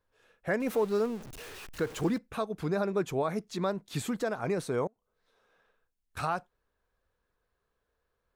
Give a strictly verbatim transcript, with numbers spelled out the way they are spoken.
헨리 포드는 그러니까 조립하고 분해하는 걸 좋아했지만 기술자는 아니었어요. 가